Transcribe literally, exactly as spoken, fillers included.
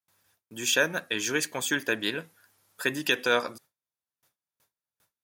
Duchesne est jurisconsulte habile, prédicateur